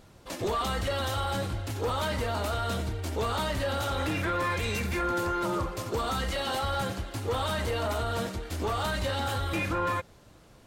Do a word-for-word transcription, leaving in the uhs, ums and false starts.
waja waja waja ndivyo walivyo, waja waja waja ndivyo